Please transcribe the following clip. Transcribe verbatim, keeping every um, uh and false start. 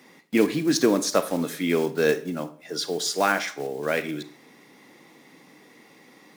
you know, he was doing stuff on the field that, you know, his whole slash role, right? He was